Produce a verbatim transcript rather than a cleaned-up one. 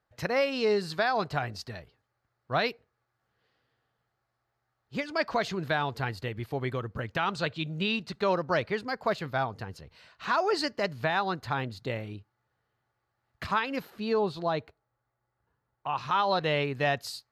Today is Valentine's Day, right? Here's my question with Valentine's Day before we go to break. Dom's like, you need to go to break. Here's my question with Valentine's Day. How is it that Valentine's Day kind of feels like a holiday that's